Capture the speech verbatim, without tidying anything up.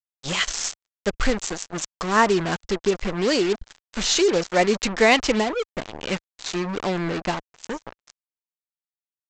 Yes, the princess was glad enough to give him leave, for she was ready to grant him anything, if she only got the scissors.